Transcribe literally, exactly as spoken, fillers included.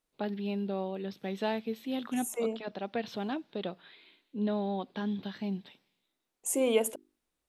vas viendo los paisajes y alguna po- Sí, que otra persona, pero no tanta gente. sí, ya está